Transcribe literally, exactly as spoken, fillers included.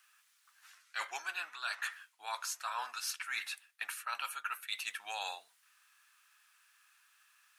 A woman in black walks down the street in front of a graffitied wall.